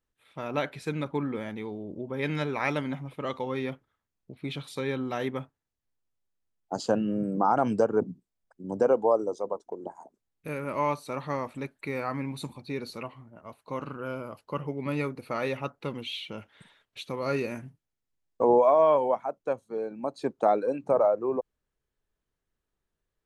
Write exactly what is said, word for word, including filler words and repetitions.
فلا كسبنا كله يعني، و- وبينا للعالم ان احنا فرقة قوية وفي شخصية للعيبة. عشان معانا مدرب، المدرب هو اللي ظبط كل حاجة. اه آه، الصراحة فليك عامل موسم خطير الصراحة، يعني افكار آه، افكار هجومية ودفاعية حتى مش مش طبيعية يعني. هو اه هو حتى في الماتش بتاع الانتر قالوا له